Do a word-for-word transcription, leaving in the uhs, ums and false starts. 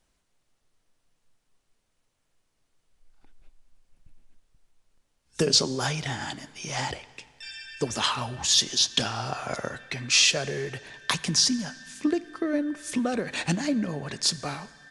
There's a light on in the attic. Though the house is dark and shuttered, I can see a flicker and flutter, and I know what it's about.